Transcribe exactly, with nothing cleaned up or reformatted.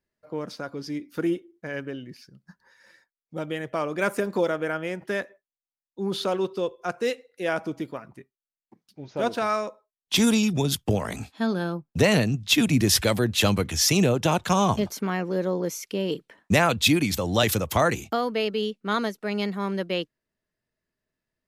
corsa così free è bellissimo. Va bene Paolo, grazie ancora veramente, un saluto a te e a tutti quanti. Un saluto. Ciao ciao. Judy was boring. Hello. Then Judy discovered Chumba Casino dot com. It's my little escape. Now Judy's the life of the party. Oh baby, mama's bringing home the bacon.